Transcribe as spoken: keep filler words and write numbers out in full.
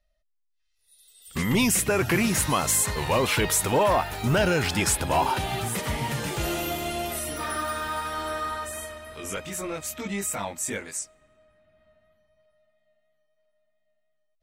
Мистер Крисмас. Волшебство на Рождество. Записано в студии Sound Service.